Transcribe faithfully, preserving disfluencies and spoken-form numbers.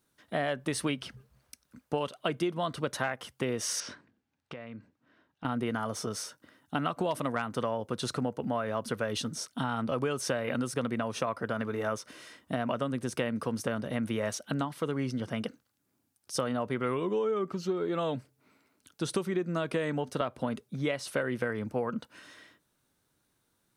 uh, this week. But I did want to attack this game and the analysis and not go off on a rant at all, but just come up with my observations. And I will say, and this is going to be no shocker to anybody else, um, I don't think this game comes down to M V S, and not for the reason you're thinking. So, you know, people are like, oh yeah, because, uh, you know, the stuff you did in that game up to that point, yes, very, very important.